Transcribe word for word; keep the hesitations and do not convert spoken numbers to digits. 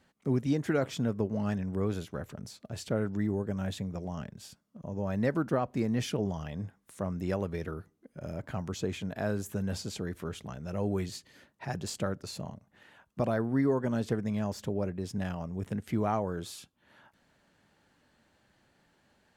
But with the introduction of the wine and roses reference, I started reorganizing the lines. Although I never dropped the initial line from the elevator uh, conversation as the necessary first line. That always had to start the song. But I reorganized everything else to what it is now, and within a few hours,